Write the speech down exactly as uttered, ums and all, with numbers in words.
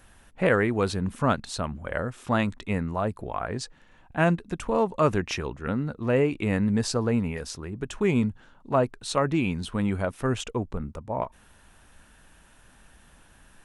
Harry was in front somewhere, flanked in likewise, and the twelve other children lay in miscellaneously between, like sardines when you have first opened the box.